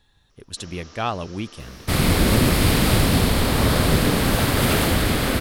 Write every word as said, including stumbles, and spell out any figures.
It was to be a gala weekend.